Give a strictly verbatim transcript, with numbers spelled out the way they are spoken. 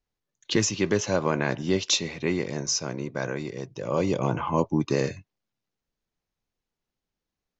کسی که بتواند یک چهره انسانی برای ادعای آنها بوده